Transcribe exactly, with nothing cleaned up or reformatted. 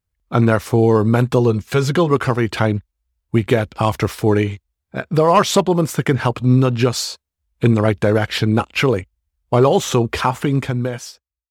and therefore mental and physical recovery time we get after forty. Uh, there are supplements that can help nudge us in the right direction naturally, while also caffeine can mess